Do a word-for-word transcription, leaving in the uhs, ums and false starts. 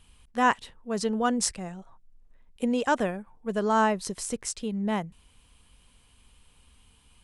That was in one scale. In the other were the lives of sixteen men.